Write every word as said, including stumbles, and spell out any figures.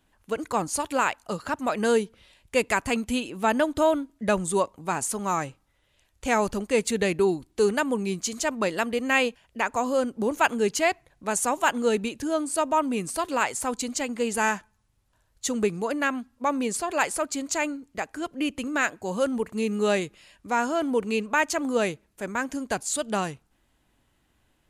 vẫn còn sót lại ở khắp mọi nơi, kể cả thành thị và nông thôn, đồng ruộng và sông ngòi. Theo thống kê chưa đầy đủ, từ năm một nghìn chín trăm bảy mươi lăm đến nay đã có hơn bốn vạn người chết và sáu vạn người bị thương do bom mìn sót lại sau chiến tranh gây ra. Trung bình mỗi năm, bom mìn sót lại sau chiến tranh đã cướp đi tính mạng của hơn một nghìn người và hơn một nghìn ba trăm người phải mang thương tật suốt đời.